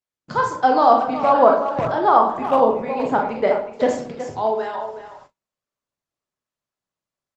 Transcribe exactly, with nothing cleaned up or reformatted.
Cause a lot of people would a lot of people will bring in something that just speaks all well